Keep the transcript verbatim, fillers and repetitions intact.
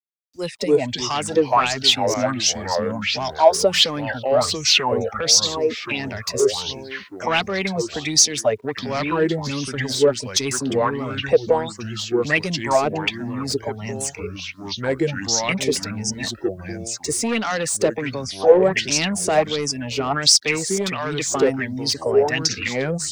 Lifting and positive vibes she is warm, while also showing her growth, both personally and artistically. Collaborating with producers like Ricky Reed, known for his work with Jason Derulo and Pitbull, Megan broadened her musical landscape. Interesting, isn't it? To see an artist stepping both forward and sideways in a genre space to redefine their musical identity